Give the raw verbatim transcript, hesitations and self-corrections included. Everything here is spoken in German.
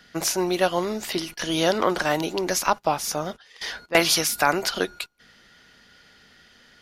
Pflanzen wiederum filtrieren und reinigen das Abwasser, welches dann zurück